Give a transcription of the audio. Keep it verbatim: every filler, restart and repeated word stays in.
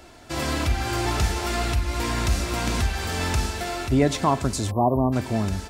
The Edge Conference is right around the corner.